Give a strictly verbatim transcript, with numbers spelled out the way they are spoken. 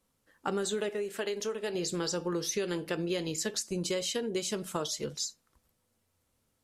A mesura que diferents organismes evolucionen, canvien i s'extingeixen, deixen fòssils.